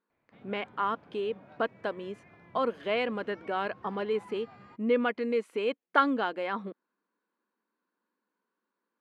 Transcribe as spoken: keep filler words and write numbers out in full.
میں آپ کے بدتمیز اور غیر مددگار عملے سے نمٹنے سے تنگ آ گیا ہوں۔